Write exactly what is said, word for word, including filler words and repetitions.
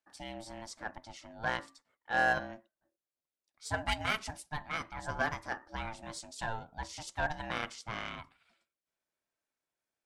teams in this competition left. Um, some big matchups, but Matt, there's a lot of top players missing, so let's just go to the match that